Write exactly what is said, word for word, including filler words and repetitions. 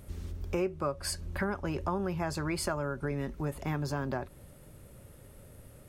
AbeBooks currently only has a reseller agreement with Amazon dot com.